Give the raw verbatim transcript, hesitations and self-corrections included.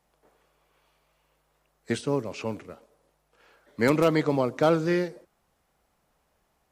Esto nos honra. Me honra a mí como alcalde